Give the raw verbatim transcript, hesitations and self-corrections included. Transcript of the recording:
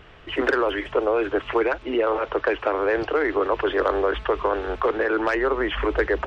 Siempre lo has visto, ¿no?, desde fuera, y ahora toca estar dentro y, bueno, pues llevando esto con, con el mayor disfrute que